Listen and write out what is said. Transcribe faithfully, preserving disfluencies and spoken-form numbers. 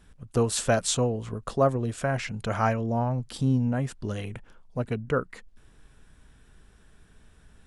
but those fat soles were cleverly fashioned to hide a long, keen knife blade like a dirk.